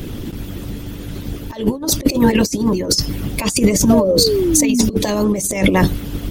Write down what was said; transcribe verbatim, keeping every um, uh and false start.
Algunos pequeñuelos indios, casi desnudos, se disputaban mecerla.